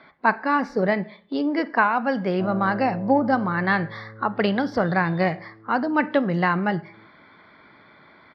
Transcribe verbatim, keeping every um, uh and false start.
பக்காசுரன் இங்கு காவல் தெய்வமாக பூதமானான் அப்படின்னு சொல்கிறாங்க. அது மட்டும் இல்லாமல்